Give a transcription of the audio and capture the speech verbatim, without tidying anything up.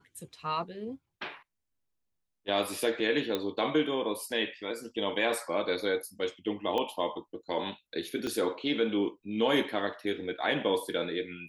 akzeptabel? Ja, also ich sag dir ehrlich, also Dumbledore oder Snape, ich weiß nicht genau, wer es war, der soll jetzt zum Beispiel dunkle Hautfarbe bekommen. Ich finde es ja okay, wenn du neue Charaktere mit einbaust, die dann eben